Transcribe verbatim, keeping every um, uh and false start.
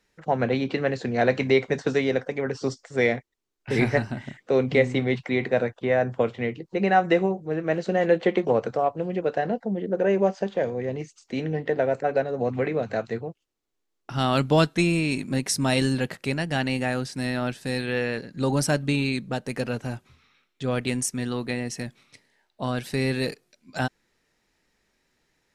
Form है ना, ये चीज मैंने सुनी, हालांकि देखने से तो ये लगता है कि बड़े सुस्त से हैं। ठीक है। तो उनकी ऐसी हम्म। इमेज क्रिएट कर रखी है अनफॉर्चुनेटली, लेकिन आप देखो, मुझे मैंने सुना एनर्जेटिक बहुत है, तो आपने मुझे बताया ना, तो मुझे लग रहा है ये बात सच है वो, यानी तीन घंटे लगातार गाना तो बहुत बड़ी बात है, आप देखो। हाँ, और बहुत ही एक स्माइल रख के ना गाने गाए उसने, और फिर अ, लोगों के साथ भी बातें कर रहा था, जो ऑडियंस में लोग हैं जैसे। और फिर